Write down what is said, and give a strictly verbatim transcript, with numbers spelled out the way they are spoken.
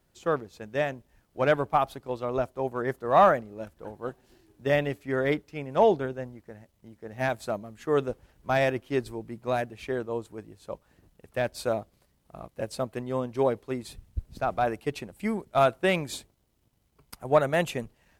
service. And then whatever popsicles are left over, if there are any left over, then if you're eighteen and older, then you can you can have some. I'm sure the Mayetta kids will be glad to share those with you. So if that's uh, uh, if that's something you'll enjoy, please stop by the kitchen. A few uh, things I want to mention.